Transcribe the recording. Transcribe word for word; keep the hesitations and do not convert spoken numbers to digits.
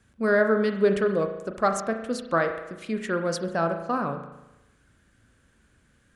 Wherever Midwinter looked, the prospect was bright, the future was without a cloud.